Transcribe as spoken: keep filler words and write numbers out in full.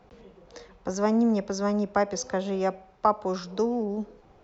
позвони мне позвони папе скажи я папу жду